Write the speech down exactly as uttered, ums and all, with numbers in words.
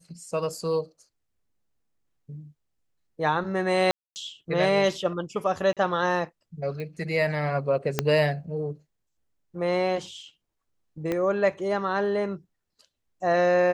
في الصلاة صوت. يا عم ماشي. كده أنا- ماشي اما نشوف اخرتها معاك. لو جبت دي انا ابقى كسبان. قول. ماشي. بيقول لك ايه يا معلم؟ آه